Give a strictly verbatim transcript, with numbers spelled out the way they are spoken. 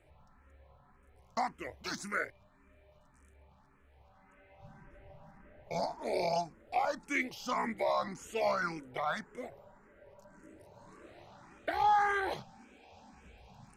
Otto, this way. Uh-oh, I think someone soiled diaper. Ah!